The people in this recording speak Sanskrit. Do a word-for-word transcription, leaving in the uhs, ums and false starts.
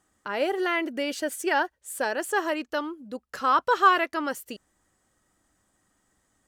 ऐर्लेण्ड्देशस्य सरसहरितं दुःखापहारकम् अस्ति।